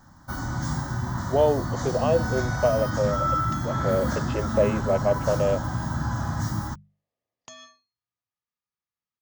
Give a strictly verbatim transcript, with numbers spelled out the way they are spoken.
Well, because I'm in quite like a like a, a gym phase, like I'm trying to